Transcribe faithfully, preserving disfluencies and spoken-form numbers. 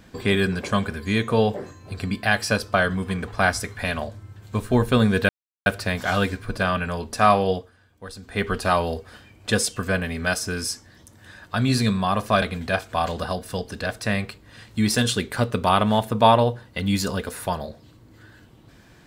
Located in the trunk of the vehicle and can be accessed by removing the plastic panel. Before filling the def tank, I like to put down an old towel or some paper towel just to prevent any messes. I'm using a modified def bottle to help fill up the def tank. You essentially cut the bottom off the bottle and use it like a funnel.